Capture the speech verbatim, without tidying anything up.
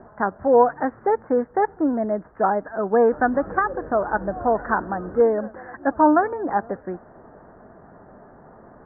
Darfur, a city fifteen minutes drive away from the capital of Nepal, Kathmandu. Upon learning of the free